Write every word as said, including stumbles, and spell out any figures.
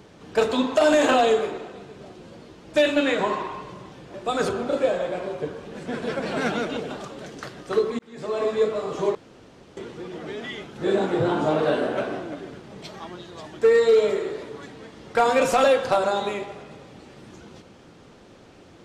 करतूतां ने हराए ने, तीन ने हुण भावें स्कूटर ते आ जाएगा उत्थे चलो तीजी सवारी भी आपां छोड़ दे दांगे राम समझ आ जाएगा। ते कांग्रेस वाले अठारह ने